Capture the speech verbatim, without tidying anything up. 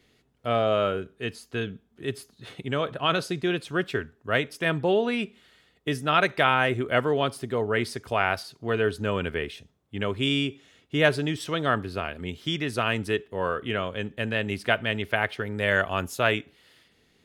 Uh, it's the it's you know what? Honestly, dude, it's Richard, right? Stamboli is not a guy who ever wants to go race a class where there's no innovation. You know, he he has a new swing arm design. I mean, he designs it, or you know, and and then he's got manufacturing there on site.